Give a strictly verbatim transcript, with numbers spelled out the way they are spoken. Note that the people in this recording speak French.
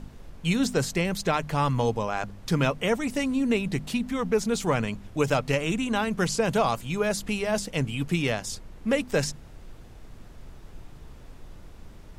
Use the Stamps dot com mobile app to mail everything you need to keep your business running with up to eighty-nine percent off U S P S and U P S. Make the